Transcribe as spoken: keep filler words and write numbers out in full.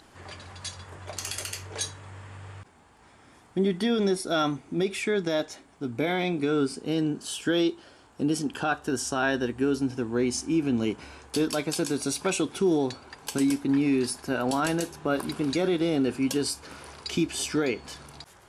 When you're doing this, um, make sure that the bearing goes in straight and isn't cocked to the side, that it goes into the race evenly. There, like I said, there's a special tool that you can use to align it, but you can get it in if you just keep straight.